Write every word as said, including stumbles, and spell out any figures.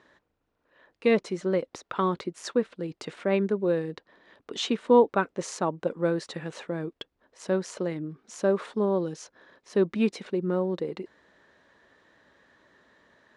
Gertie's lips parted swiftly to frame the word, but she fought back the sob that rose to her throat, so slim, so flawless, so beautifully moulded.